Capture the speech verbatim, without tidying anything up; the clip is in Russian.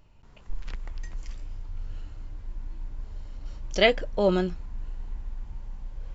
трек omen